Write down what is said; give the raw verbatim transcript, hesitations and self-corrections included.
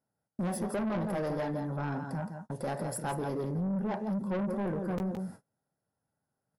Nella seconda metà degli anni novanta, al Teatro Stabile dell'Umbria, incontra Luca Ruff.